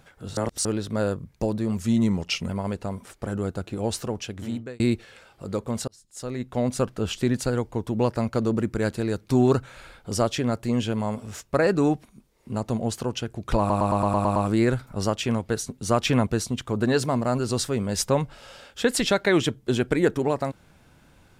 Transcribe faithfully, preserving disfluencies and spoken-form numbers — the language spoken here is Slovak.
Zastavili sme pódium výnimočné. Máme tam vpredu aj taký ostrovček, výbehy. Dokonca celý koncert štyridsať rokov Tublatanka, Dobrí priatelia Tour začína tým, že mám vpredu na tom ostrovčeku klavír a začínam, pesni- začínam pesničkou Dnes mám rande so svojím mestom. Všetci čakajú, že, že príde Tublatanka.